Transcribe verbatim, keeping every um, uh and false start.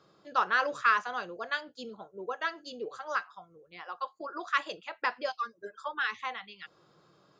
ต่อหน้าลูกค้าเสียหน่อย หนูก็นั่งกินของ หนูก็นั่งกินอยู่ข้างหลังของหนูเนี่ย แล้วก็คุณ ลูกค้าเห็นแค่แป๊บเดียวตอนหนูเดินเข้ามาแค่นั้นเองอะ